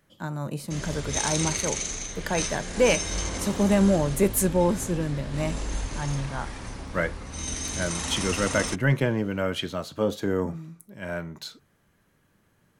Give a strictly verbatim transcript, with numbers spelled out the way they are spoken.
あの一緒に家族で会いましょうって書いてあって、そこでもう絶望するんだよね、兄が。Right. And she goes right back to drinking even though she's not supposed to. Mm. And